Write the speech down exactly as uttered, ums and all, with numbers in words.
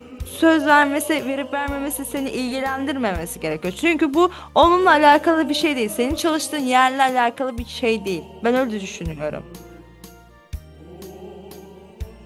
söz vermesi, verip vermemesi seni ilgilendirmemesi gerekiyor. Çünkü bu onunla alakalı bir şey değil. Senin çalıştığın yerle alakalı bir şey değil. Ben öyle düşünüyorum.